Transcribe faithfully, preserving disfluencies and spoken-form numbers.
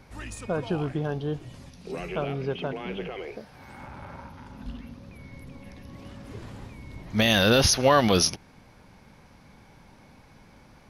Uh, Julie behind you. Roger um, that. Supplies are coming. Man, this swarm was